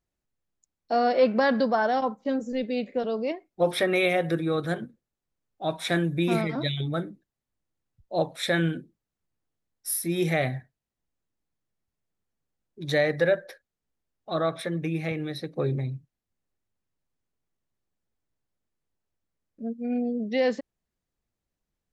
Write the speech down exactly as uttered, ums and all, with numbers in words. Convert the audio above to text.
अ, एक बार दोबारा options repeat करोगे? ऑप्शन ए है दुर्योधन, ऑप्शन बी है हाँ। जामवन, ऑप्शन सी है जयद्रथ, और ऑप्शन डी है इनमें से कोई नहीं। हम्म, जैसे